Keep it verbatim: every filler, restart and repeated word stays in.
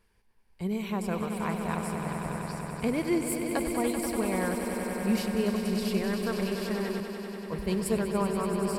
And it has over five thousand members. And it is a place where you should be able to share information or things that are going on in the